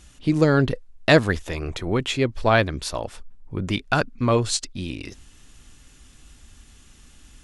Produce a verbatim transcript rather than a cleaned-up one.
He learned everything to which he applied himself with the utmost ease.